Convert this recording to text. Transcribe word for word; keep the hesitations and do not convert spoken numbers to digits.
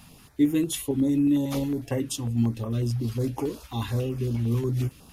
Events for many types of motorized vehicle are held on road